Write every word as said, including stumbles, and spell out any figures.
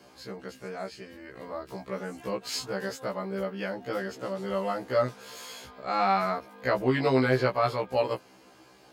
si en castellà, si la comprarem tots, d'aquesta bandera bianca, d'aquesta bandera blanca, eh, que avui no uneix a pas el port de